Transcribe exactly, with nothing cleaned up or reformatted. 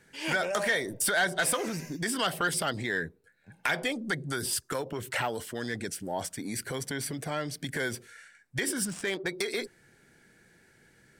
Now, okay, so as, as someone who's, this is my first time here, I think like the scope of California gets lost to East Coasters sometimes because this is the same. Like, it, it,